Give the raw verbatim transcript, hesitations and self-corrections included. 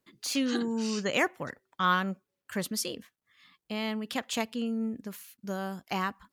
to the airport on Christmas Eve. And we kept checking the the app